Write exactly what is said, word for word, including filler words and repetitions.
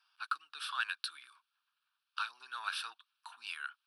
I couldn't define it to you. I only know I felt queer.